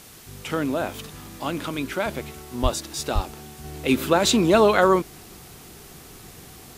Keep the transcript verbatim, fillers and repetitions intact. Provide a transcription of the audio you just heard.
Turn left. Oncoming traffic must stop. A flashing yellow arrow